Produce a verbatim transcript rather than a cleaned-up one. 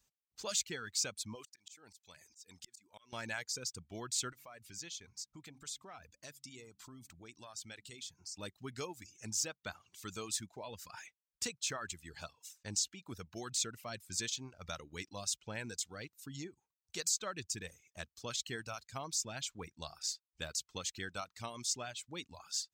PlushCare accepts most insurance plans and gives you online access to board-certified physicians who can prescribe F D A-approved weight loss medications like Wegovy and Zepbound for those who qualify. Take charge of your health and speak with a board-certified physician about a weight loss plan that's right for you. Get started today at plushcare.com slash weight loss. That's plushcare.com slash weight loss.